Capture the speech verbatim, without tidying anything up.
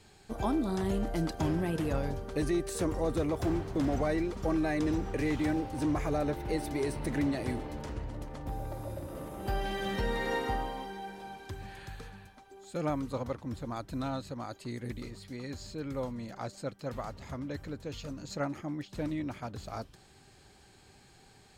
online and on radio. إذا تسمعوا ذلكم بموبايل أونلاين راديو زم حلالف إس بي إس تقرنيا إيو. سلام زغبركم سمعتنا سمعتي راديو إس بي إس لومي عسر تربعة حملة كلتشن إسران حمشتاني نحاد ساعات